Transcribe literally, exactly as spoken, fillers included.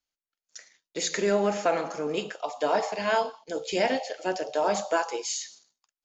De skriuwer fan in kronyk of deiferhaal notearret wat er deis bard is.